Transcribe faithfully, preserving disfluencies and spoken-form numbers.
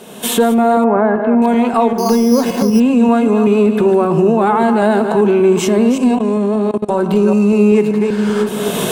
السماوات والأرض يحيي ويميت وهو على كل شيء قدير.